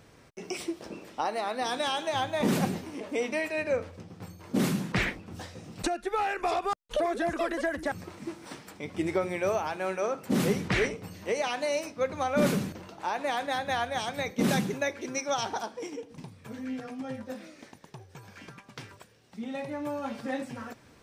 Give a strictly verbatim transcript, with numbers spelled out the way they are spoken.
ఆనే ఆనే ఆనే ఆనే ఆనే ఇటు ఇటు ఇటు చచ్చిపోయాను బాబా. కొట్టేసాడు కింది కొంగిడు. ఆనే ఉండు. ఎయ్ ఎయ్ ఎయ్ ఆనే ఎయ్ కొట్టు మనవాడు. ఆనే ఆనే ఆనే ఆనే ఆనే కింద కింద కిందికి వా. వీళ్ళకేమో